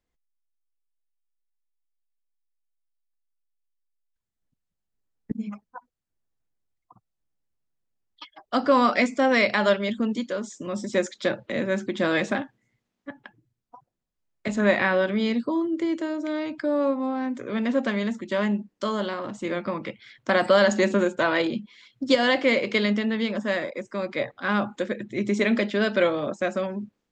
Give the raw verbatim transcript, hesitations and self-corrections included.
O como esta de A dormir juntitos, no sé si has escuchado, has escuchado esa. Esa de A dormir juntitos, ay, como antes. Bueno, esa también la escuchaba en todo lado, así, ¿no? Como que para todas las fiestas estaba ahí. Y ahora que, que la entiendo bien, o sea, es como que, ah, te, fue- te hicieron cachuda, pero, o sea, son